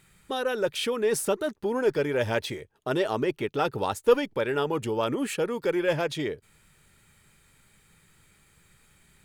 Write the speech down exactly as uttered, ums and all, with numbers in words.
મારા લક્ષ્યોને સતત પૂર્ણ કરી રહ્યા છીએ અને અમે કેટલાક વાસ્તવિક પરિણામો જોવાનું શરૂ કરી રહ્યા છીએ.